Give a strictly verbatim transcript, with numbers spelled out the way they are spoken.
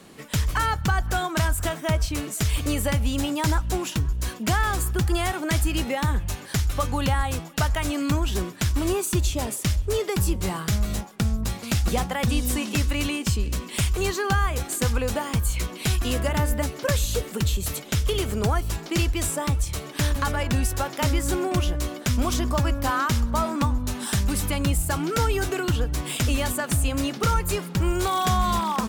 А потом расхохочусь. Не зови меня на ужин, галстук нервно теребя. Погуляй, пока не нужен, мне сейчас не до тебя. Я традиций и приличий не желаю соблюдать. Их гораздо проще вычесть или вновь переписать. Обойдусь пока без мужа, мужиков и так полно. Пусть они со мною дружат, и я совсем не против, но